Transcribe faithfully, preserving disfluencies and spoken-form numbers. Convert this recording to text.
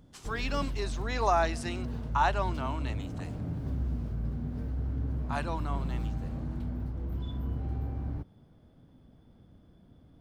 Freedom is realizing I don't own anything. I don't own anything.